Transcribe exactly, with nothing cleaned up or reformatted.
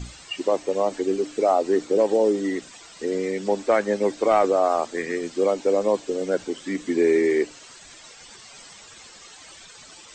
ci passano anche delle strade, però poi eh, montagna inoltrata eh, durante la notte non è possibile